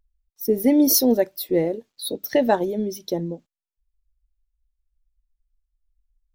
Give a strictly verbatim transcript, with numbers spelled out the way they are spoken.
Ses émissions actuelles sont très variées musicalement.